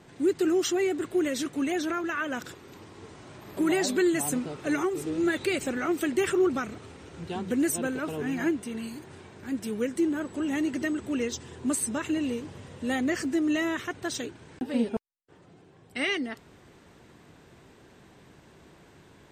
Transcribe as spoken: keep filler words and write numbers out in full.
ويطلعوا شويه بالكولاج. الكولاج راه لا علاقه، كولاج بالاسم. العنف ما كاثر، العنف الداخل والبرا. بالنسبه للعنف عندي عندي والدي النهار كل هاني قدام الكولاج من الصباح لليل، لا نخدم لا حتى شيء. انا